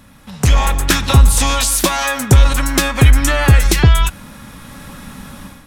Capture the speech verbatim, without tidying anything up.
Как ты танцуешь своим бедрами при мне?